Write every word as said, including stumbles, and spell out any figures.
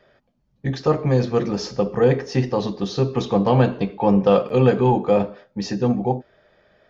Üks tark mees võrdles seda projekt-sihtasutus-sõpruskond-ametnikkonda õllekõhuga, mis ei tõmbu kokku.